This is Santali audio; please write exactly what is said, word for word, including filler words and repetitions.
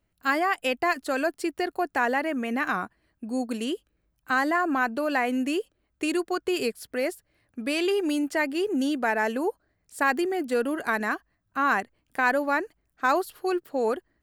ᱟᱭᱟᱜ ᱮᱴᱟᱜ ᱪᱚᱞᱚᱛ ᱪᱤᱛᱟᱹᱨ ᱠᱚ ᱛᱟᱞᱟᱨᱮ ᱢᱮᱱᱟᱜᱼᱟ ᱜᱩᱜᱽᱞᱤ, ᱟᱞᱟ ᱢᱳᱫᱽᱫᱟᱞᱟᱤᱱᱫᱤ, ᱛᱤᱨᱩᱯᱚᱛᱤ ᱮᱠᱥᱯᱨᱮᱥ, ᱵᱮᱞᱤ ᱢᱤᱱᱪᱟᱜᱤ ᱱᱤ ᱵᱟᱨᱟᱞᱩ, ᱥᱟᱫᱤ ᱢᱮ ᱡᱟᱹᱨᱩᱨ ᱟᱱᱟ ᱟᱨ ᱠᱟᱨᱳᱣᱟᱱ, ᱦᱟᱣᱩᱥᱯᱷᱩᱞ ᱯᱷᱳᱨ